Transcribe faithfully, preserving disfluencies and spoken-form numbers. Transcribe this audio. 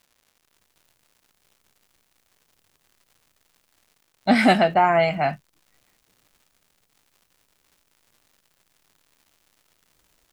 ได้ค่ะ